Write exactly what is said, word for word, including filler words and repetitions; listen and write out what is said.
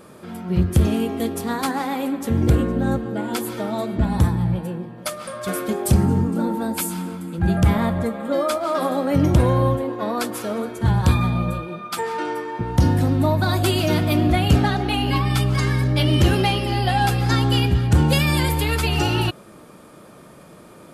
We take the time to make love last all night, just the two of us in the afterglow and holding on so tight. Come over here and lay by me, and you make love like it used to be.